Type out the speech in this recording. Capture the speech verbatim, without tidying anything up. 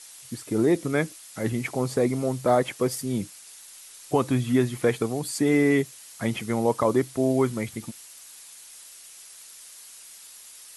o esqueleto, né? A gente consegue montar, tipo assim, quantos dias de festa vão ser. A gente vê um local depois, mas a gente tem que